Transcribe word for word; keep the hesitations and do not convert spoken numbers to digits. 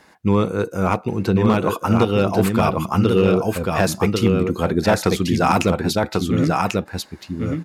Nur äh, hat ein Unternehmen Nur, halt auch andere Aufgaben, auch andere Aufgaben, Perspektiven, wie du gerade gesagt hast, so diese Adlerperspektive, diese Adlerperspektive. Mhm.